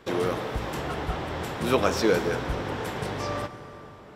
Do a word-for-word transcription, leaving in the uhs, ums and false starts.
무조건 같이 찍어야 돼요.